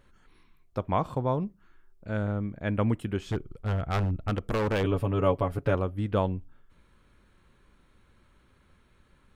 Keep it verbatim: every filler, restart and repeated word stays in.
Dat mag gewoon. Um, en dan moet je dus uh, aan, aan de ProRailer van Europa vertellen wie dan